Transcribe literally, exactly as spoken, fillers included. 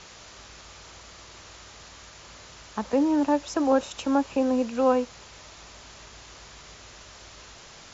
А ты мне нравишься больше чем афина и джой